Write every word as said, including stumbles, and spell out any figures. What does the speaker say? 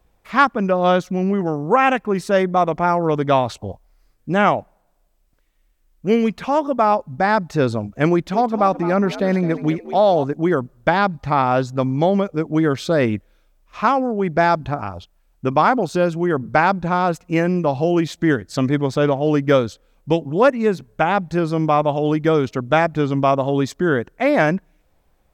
happened to us when we were radically saved by the power of the gospel. Now, when we talk about baptism and we talk, we talk about, about the understanding, understanding that we, that we all, that we are baptized the moment that we are saved, how are we baptized? The Bible says we are baptized in the Holy Spirit. Some people say the Holy Ghost. But what is baptism by the Holy Ghost or baptism by the Holy Spirit? And